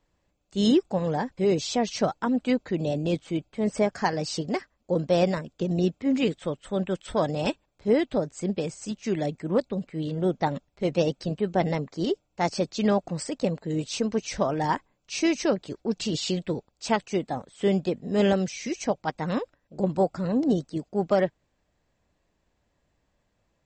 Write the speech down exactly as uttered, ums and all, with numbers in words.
Di Gongla, Hu Sharcho Amdu Kune Nezu Tunse Kalashigna, Gombena, Gemi Bunri So Chondo Chone, Pöto Zimbe Sijula Gurotong Kuin Ludang, Pöbe Kintu Banamki, Tachachino Konsekem Ku Chimbu Chola, Chuchoki Uti Shigdu, Chakjudang, Sunde Mulam Shuchok Batang, Gombokang Niki Gubar.